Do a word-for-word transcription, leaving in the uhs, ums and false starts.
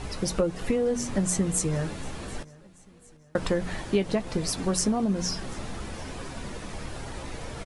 was both fearless and sincere. The adjectives were synonymous.